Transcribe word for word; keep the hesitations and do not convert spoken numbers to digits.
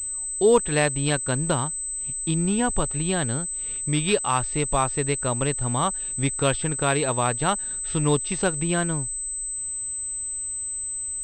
होटलै दियां कंधां इन्नियां पतलियां न, मिगी आसे-पासे दे कमरें थमां विकर्शनकारी अबाजां सनोची सकदियां न।